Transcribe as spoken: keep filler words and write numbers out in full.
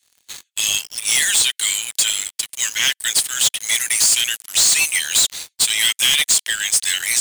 uh, years ago to, to form Akron's first community center for seniors. So you have that experience there. He's